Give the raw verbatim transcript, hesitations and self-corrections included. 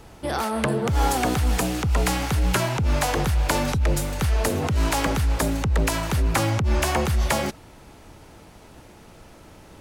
On the wall.